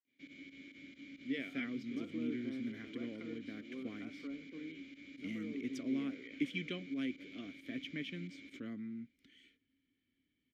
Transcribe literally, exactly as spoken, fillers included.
yeah, thousands of meters and then have to go all the way back twice. And it's a lot. If you don't like uh, fetch missions from